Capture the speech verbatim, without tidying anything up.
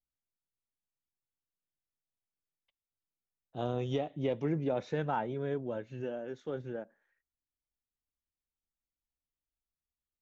嗯，也也不是比较深吧，因为我是硕士。